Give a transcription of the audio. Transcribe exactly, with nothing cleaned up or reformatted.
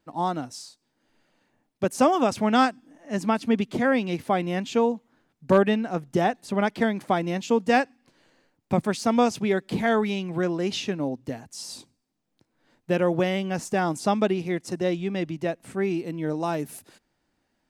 on us. But some of us, we're not as much maybe carrying a financial burden of debt. So we're not carrying financial debt. But for some of us, we are carrying relational debts that are weighing us down. Somebody here today, you may be debt-free in your life.